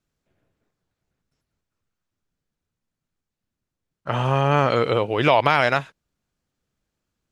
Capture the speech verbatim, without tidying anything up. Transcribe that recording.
อ่าเออเออโหยหล่อมากเลยนะ